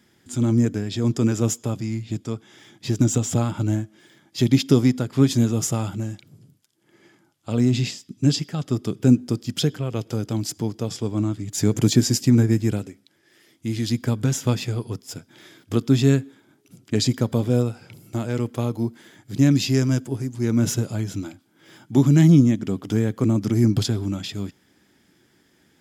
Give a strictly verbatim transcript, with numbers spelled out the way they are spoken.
co na mě jde, že on to nezastaví, že to že nezasáhne, že když to ví, tak proč nezasáhne. Ale Ježíš neříká to, to tento ti překladatel tam spoutá slova navíc, jo, protože si s tím nevědí rady. Ježíš říká bez vašeho otce, protože, jak říká Pavel na Areopágu, v něm žijeme, pohybujeme se a jsme. Bůh není někdo, kdo je jako na druhém břehu našeho.